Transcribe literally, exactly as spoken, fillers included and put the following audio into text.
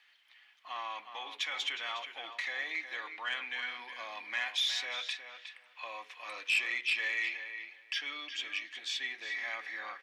Uh, both tested out okay. They're a brand new uh, match set of uh, J J tubes. As you can see, they have here